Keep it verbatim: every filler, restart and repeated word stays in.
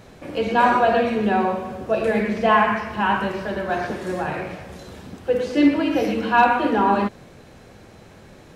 is not whether you know what your exact path is for the rest of your life, but simply that you have the knowledge